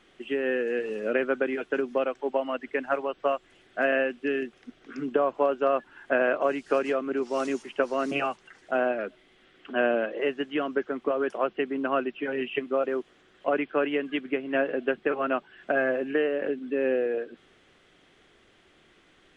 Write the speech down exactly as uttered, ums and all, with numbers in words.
ریوبریا سروک باراک اوباما دکن هر وسا داخوازا آریکاریا مروانی و پشتوانیا ازدیان بکن که اوید عاصبی نهالی چیای شنگاره و آریکاری اندی بگهینه دستوانا